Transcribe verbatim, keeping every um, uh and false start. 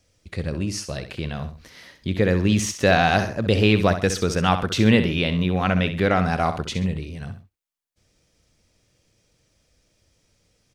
you could at least like, you know, you could at least uh, behave like this was an opportunity and you want to make good on that opportunity, you know?